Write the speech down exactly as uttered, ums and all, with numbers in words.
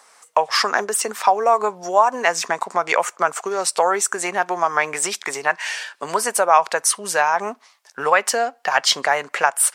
auch schon ein bisschen fauler geworden. Also ich meine, guck mal, wie oft man früher Stories gesehen hat, wo man mein Gesicht gesehen hat. Man muss jetzt aber auch dazu sagen, Leute, da hatte ich einen geilen Platz.